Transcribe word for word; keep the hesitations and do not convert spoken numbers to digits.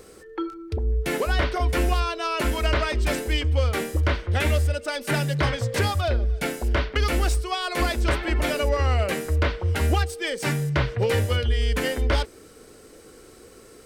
Well, I come to warn all good and righteous people. I know so the time Sunday come is trouble. Big request to all the righteous people in the world. Watch this. Oh, believe in God.